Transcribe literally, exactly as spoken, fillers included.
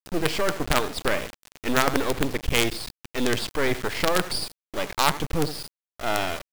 with a shark repellent spray. And Robin opens a case, and there's spray for sharks, like octopus, uh,